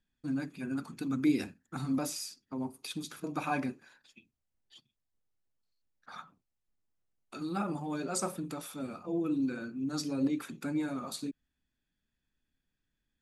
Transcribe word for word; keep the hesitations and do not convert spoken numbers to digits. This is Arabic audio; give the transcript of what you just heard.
هناك يعني انا كنت ببيع بس أو ما كنتش مستفاد بحاجه. لا، ما هو للاسف انت في اول نزله ليك في التانية اصلي.